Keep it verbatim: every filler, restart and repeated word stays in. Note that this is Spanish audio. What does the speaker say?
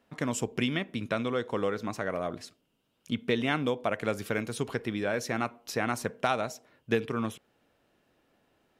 que nos oprime pintándolo de colores más agradables y peleando para que las diferentes subjetividades sean, sean aceptadas dentro de nuestro